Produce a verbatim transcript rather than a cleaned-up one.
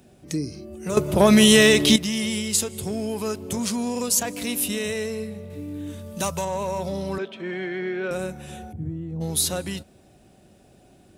Le premier qui dit se trouve toujours sacrifié. D'abord on le tue, puis on s'habitue.